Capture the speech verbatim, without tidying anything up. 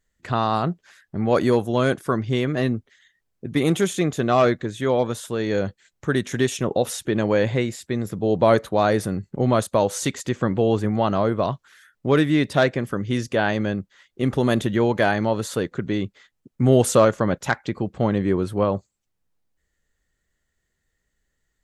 Khan and what you've learnt from him. And it'd be interesting to know, because you're obviously a pretty traditional off spinner where he spins the ball both ways and almost bowls six different balls in one over. What have you taken from his game and implemented your game? Obviously, it could be more so from a tactical point of view as well.